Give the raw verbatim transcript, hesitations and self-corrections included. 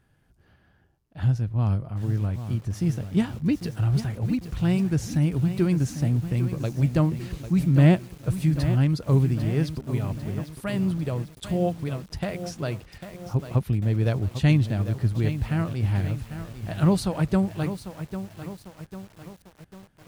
And I was like, wow, I really like E to C. He's like, yeah, me too. And I was like, are we playing the same, are we doing the same thing? But like, we don't, we've met a few times over the years, but we are, we're not friends, we don't talk, we don't text. Like, ho- hopefully maybe that will change now because we apparently have. And also, I don't like,